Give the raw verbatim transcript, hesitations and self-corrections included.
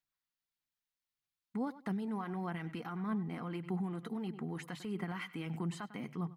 Vuotta minua nuorempi Amanne oli puhunut unipuusta siitä lähtien, kun sateet loppuivat.